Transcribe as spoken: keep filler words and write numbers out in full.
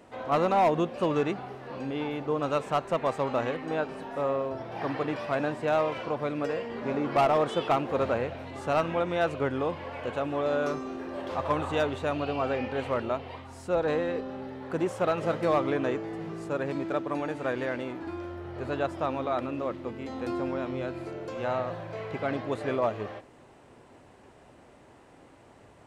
माझं नाव अवधूत चौधरी, मी दोन हजार सातचा पासआउट आहे। मी आज कंपनीत फायनान्स या प्रोफाईलमध्ये गेली बारा वर्ष काम करत आहे। सरांमुळे मी आज घडलो, त्याच्यामुळे अकाउंट्स या विषयामध्ये माझा इंटरेस्ट वाढला। सर हे कधीच सरांसारखे वागले नाहीत, सर हे मित्राप्रमाणेच राहिले आणि त्याचा जास्त आम्हाला आनंद वाटतो की त्यांच्यामुळे आम्ही आज या ठिकाणी पोहोचलेलो आहे।